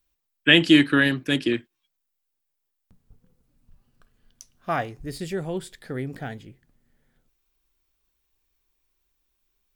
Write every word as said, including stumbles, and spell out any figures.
Thank you, Kareem. Thank you. Hi, this is your host, Kareem Kanji.